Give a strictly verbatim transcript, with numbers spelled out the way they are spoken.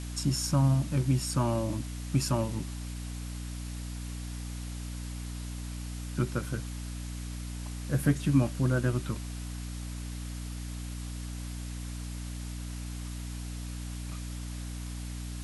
six cents et huit cents euros. Tout à fait. Effectivement, pour l'aller-retour.